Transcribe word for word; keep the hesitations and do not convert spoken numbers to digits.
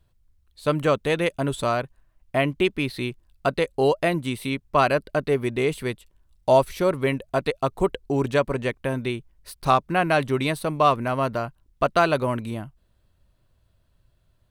ਸਮਝੌਤੇ ਦੇ ਅਨੁਸਾਰ ਐੱਨ ਟੀ ਪੀ ਸੀ ਅਤੇ ਓ ਐੱਨ ਜੀ ਸੀ ਭਾਰਤ ਅਤੇ ਵਿਦੇਸ਼ ਵਿੱਚ ਔਫ਼ਸ਼ੋਰ ਵਿੰਡ ਅਤੇ ਅਖੁੱਟ ਊਰਜਾ ਪ੍ਰੋਜੈਕਟਾਂ ਦੀ ਸਥਾਪਨਾ ਨਾਲ ਜੁੜੀਆਂ ਸੰਭਾਵਨਾਵਾਂ ਦਾ ਪਤਾ ਲਗਾਉਣਗੀਆਂ।